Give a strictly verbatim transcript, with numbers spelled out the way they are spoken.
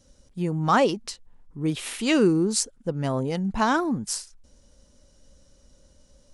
You might refuse the million pounds.